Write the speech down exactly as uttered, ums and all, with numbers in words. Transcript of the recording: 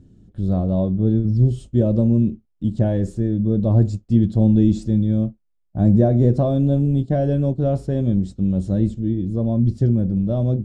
Güzel abi, böyle Rus bir adamın hikayesi böyle daha ciddi bir tonda işleniyor. Yani diğer G T A oyunlarının hikayelerini o kadar sevmemiştim mesela. Hiçbir zaman bitirmedim de ama